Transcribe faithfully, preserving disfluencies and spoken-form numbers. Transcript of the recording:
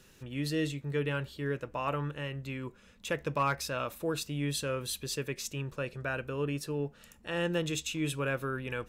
Uses, you can go down here at the bottom and do check the box, uh, force the use of specific Steam Play compatibility tool, and then just choose whatever, you know,